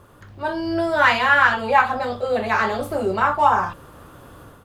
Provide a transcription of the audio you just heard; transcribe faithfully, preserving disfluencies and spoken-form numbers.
มันเหนื่อยอ่ะหนูอยากทำอย่างอื่นอยากอ่านหนังสือมากกว่า